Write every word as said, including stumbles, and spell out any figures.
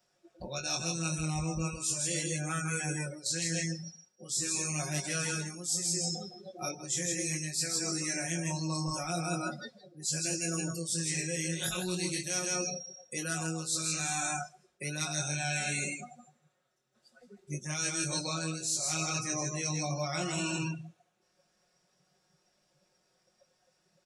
وقد أخذنا بالمعروضة الصحيح لإمامنا أبي الحسين مسلم بن الحجاج بن مسلم القشيري النسائي رحمه الله تعالى بسند متصل إليه من أول كتاب إلى أن وصلنا إلى أثناء كتاب فضائل الصحابة رضي الله عنهم.